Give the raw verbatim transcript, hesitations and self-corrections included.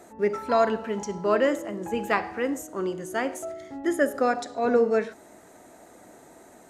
with floral printed borders and zigzag prints on either sides. This has got all over